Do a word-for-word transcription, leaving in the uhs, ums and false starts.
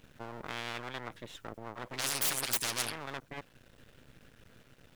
ولا ما فيش ولا في ولا في